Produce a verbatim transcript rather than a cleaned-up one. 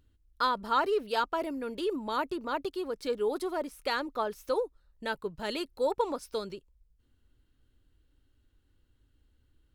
ఆ భారీ వ్యాపారం నుండి మాటిమాటికి వచ్చే రోజువారీ స్కామ్ కాల్స్తో నాకు భలే కోపమొస్తోంది.